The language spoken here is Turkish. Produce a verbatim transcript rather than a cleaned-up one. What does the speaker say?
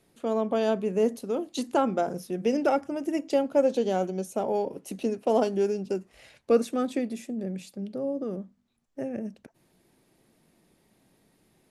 falan bayağı bir retro. Cidden benziyor. Benim de aklıma direkt Cem Karaca geldi mesela o tipini falan görünce. Barış Manço'yu düşünmemiştim. Doğru. Evet.